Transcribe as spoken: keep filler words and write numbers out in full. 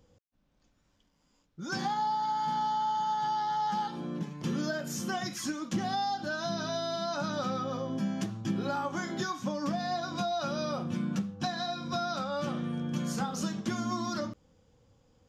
Love, let's stay together, loving you forever, ever. Times are good.